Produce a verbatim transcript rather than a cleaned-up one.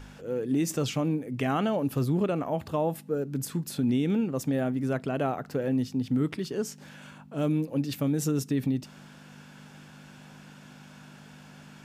äh, lese das schon gerne und versuche dann auch drauf äh, Bezug zu nehmen, was mir ja, wie gesagt, leider aktuell nicht, nicht möglich ist. Ähm, und ich vermisse es definitiv.